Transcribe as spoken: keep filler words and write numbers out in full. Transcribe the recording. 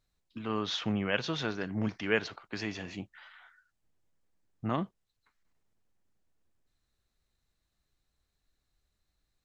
los universos, es del multiverso, creo que se dice así, ¿no?